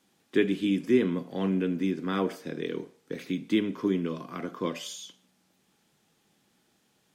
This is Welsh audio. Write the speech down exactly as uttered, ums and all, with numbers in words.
Dydy hi ddim ond yn ddydd Mawrth heddiw, felly dim cwyno ar y cwrs.